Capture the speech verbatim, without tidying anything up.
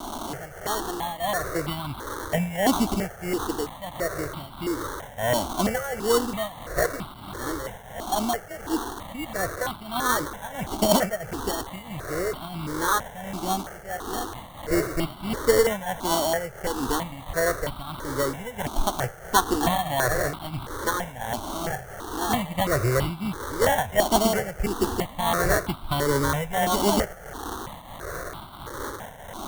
After them, and that's just confused with the stuff that they're confused. Oh. I mean, I worried about everything. I'm like, you got something on. I don't care that you got things. I'm not saying don't do that nothing. If, if you sit in after all is said and done, you perfect something that you're gonna put my fucking hand out and sign that. Yeah, like lazy. Yeah, yeah, I'm gonna piece of shit out of that. I don't know.